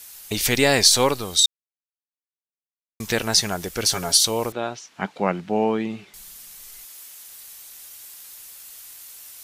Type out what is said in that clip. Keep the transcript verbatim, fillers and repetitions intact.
Hay feria de sordos. Internacional de personas sordas. ¿A cuál voy?